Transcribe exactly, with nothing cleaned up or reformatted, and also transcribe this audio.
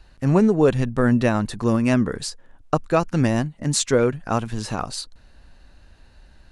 And when the wood had burned down to glowing embers, up got the man and strode out of his house.